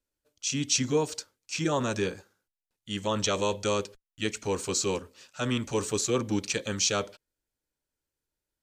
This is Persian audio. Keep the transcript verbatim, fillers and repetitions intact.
چی چی گفت؟ کی آمده؟ ایوان جواب داد یک پروفسور. همین پروفسور بود که امشب